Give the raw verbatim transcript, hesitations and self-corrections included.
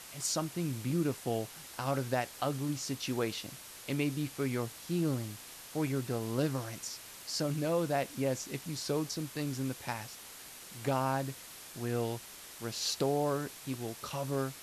and something beautiful out of that ugly situation. It may be for your healing, for your deliverance. So know that, yes, if you sowed some things in the past, God will restore, He will cover,